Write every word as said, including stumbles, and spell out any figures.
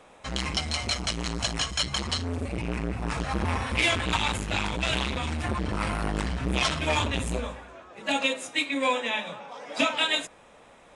Imposter, welcome. Don't do all this, you know. It'll get sticky around here, you know. Jump on this.